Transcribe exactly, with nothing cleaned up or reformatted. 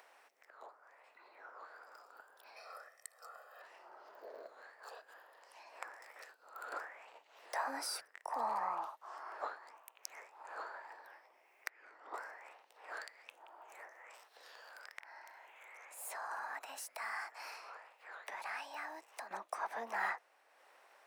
確かそうでした。ブライアウッドのコブが